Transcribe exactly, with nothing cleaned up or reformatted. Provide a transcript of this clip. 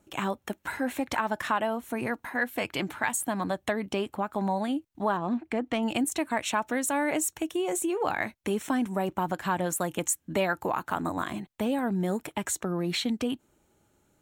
out the perfect avocado for your perfect impress them on the third date guacamole? Well, good thing Instacart shoppers are as picky as you are. They find ripe avocados like it's their guac on the line. They are milk expiration date